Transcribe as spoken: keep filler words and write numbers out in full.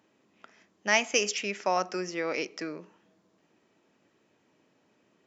nine six three four two zero eight two